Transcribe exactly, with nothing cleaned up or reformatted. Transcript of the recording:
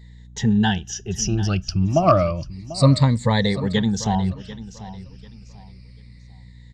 Tonight. It Tonight. seems like tomorrow, like tomorrow sometime Friday, sometime we're getting the song. Friday, we're getting the song.